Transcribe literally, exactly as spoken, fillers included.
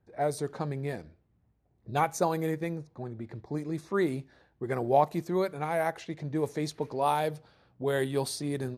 as they're coming in. Not selling anything, it's going to be completely free. We're going to walk you through it, and I actually can do a Facebook Live where you'll see it in